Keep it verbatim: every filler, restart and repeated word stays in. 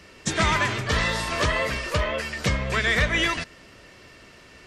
Started. Whenever you